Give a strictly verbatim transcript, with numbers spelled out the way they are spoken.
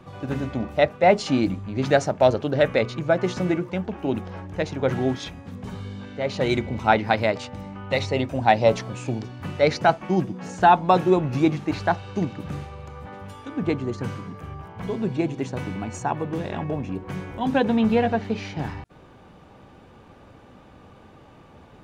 Tu, tu, tu, tu. Repete ele. Em vez dessa pausa toda, repete. E vai testando ele o tempo todo. Testa ele com as Ghosts. Testa ele com rádio, hi-hat. Testa ele com hi-hat, com surdo. Testa tudo. Sábado é o dia de testar tudo. Todo dia é de testar tudo. Todo dia é de testar tudo. Mas sábado é um bom dia. Vamos pra domingueira pra fechar.